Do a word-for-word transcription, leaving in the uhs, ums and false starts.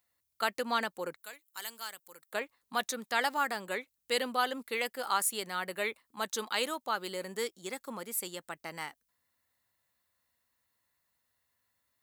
கட்டுமானப் பொருட்கள், அலங்காரப் பொருட்கள் மற்றும் தளவாடங்கள் பெரும்பாலும் கிழக்கு ஆசிய நாடுகள் மற்றும் ஐரோப்பாவிலிருந்து இறக்குமதி செய்யப்பட்டன.